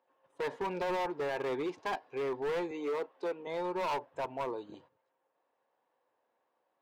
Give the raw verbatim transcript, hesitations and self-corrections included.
Fue fundador de la revista "Revue d'Opto Neuro Ophthalmology".